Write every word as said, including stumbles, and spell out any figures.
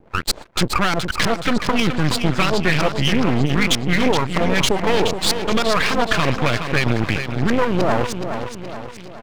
To craft custom solutions designed to help you reach your financial goals, no matter how complex they may be. Real wealth